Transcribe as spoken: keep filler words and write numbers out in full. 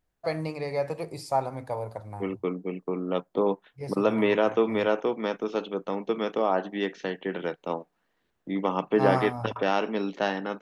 Pending रह गया था जो इस साल हमें कवर करना है। बिल्कुल बिल्कुल। अब तो ये मतलब सोच मेरा रखे तो हैं। मेरा तो मैं तो सच बताऊं तो मैं तो आज भी एक्साइटेड रहता हूँ कि वहां पे जाके इतना हाँ, प्यार मिलता है ना।